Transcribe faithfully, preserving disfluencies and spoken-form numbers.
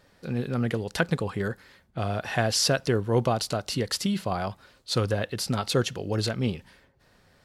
and I'm going to get a little technical here, uh, has set their robots.txt file so that it's not searchable. What does that mean?